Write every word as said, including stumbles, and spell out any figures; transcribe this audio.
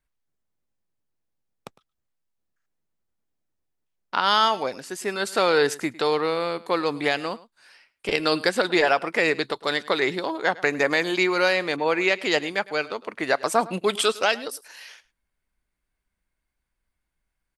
Ah, bueno, ese sí es nuestro escritor eh, colombiano que nunca se olvidará porque me tocó en el colegio aprenderme el libro de memoria que ya ni me acuerdo porque ya pasaron muchos años.